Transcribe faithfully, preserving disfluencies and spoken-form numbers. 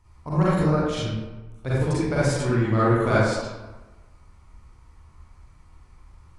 On recollection, I thought it best to renew my request.